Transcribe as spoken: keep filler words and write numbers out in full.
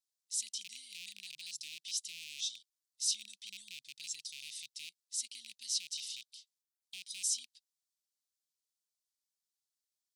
Cette idée est même la base de l'épistémologie. Si une opinion ne peut pas être réfutée, c'est qu'elle n'est pas scientifique. En principe,